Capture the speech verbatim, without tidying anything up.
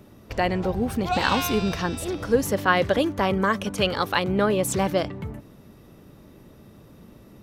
deinen Beruf nicht mehr ausüben kannst. Inclusify bringt dein Marketing auf ein neues Level.